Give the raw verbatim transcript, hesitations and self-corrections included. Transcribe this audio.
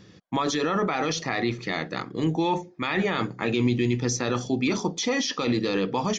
ماجرا رو براش تعریف کردم. اون گفت مریم اگه میدونی پسر خوبیه خب چه اشکالی داره، باهاش